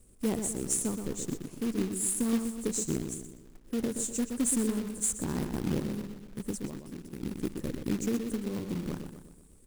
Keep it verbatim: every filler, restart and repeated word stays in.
Yes, it was selfish and hating selfishness. He would have struck the sun out of the sky that morning with his walking cane if he could and draped the world in black.